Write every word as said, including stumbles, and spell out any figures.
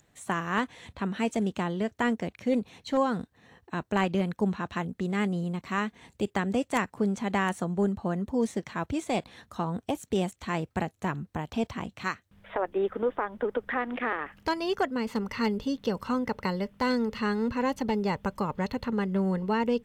ษาทำให้จะมีการเลือกตั้งเกิดขึ้นช่วงปลายเดือนกุมภาพันธ์ปีหน้านี้นะคะติดตามได้จากคุณชฎาสมบูรณ์ผลผู้สื่อข่าวพิเศษของ เอส บี เอส ไทยประจำประเทศไทยค่ะสวัสดีคุณผู้ฟังทุกทุกท่านค่ะตอนนี้กฎหมายสำคัญที่เกี่ยวข้องกับการเลือกตั้งทั้งพระราชบัญญัติประกอบรัฐธรรมนูญว่าด้วย